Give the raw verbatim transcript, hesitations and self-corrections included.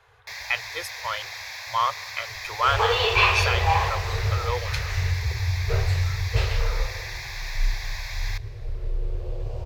At this point, Mark and Joanna decide to travel alone.